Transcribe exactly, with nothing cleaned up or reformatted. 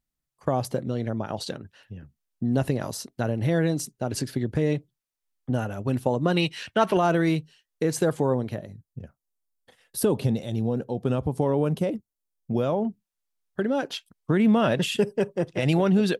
cross that millionaire milestone. Yeah. Nothing else, not inheritance, not a six-figure pay, not a windfall of money, not the lottery. It's their four oh one k. Yeah. So can anyone open up a four oh one k? Well, pretty much. Pretty much. Anyone who's